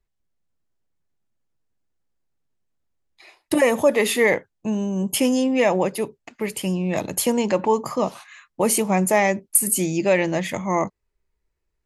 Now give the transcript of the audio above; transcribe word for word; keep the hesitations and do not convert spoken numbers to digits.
对，或者是嗯，听音乐，我就不是听音乐了，听那个播客。我喜欢在自己一个人的时候。